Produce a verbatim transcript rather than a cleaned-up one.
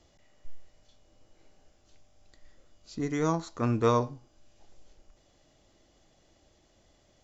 сериал скандал